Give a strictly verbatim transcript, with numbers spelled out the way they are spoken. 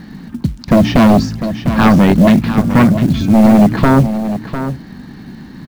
kind of shows how they make the product, which is really, really cool.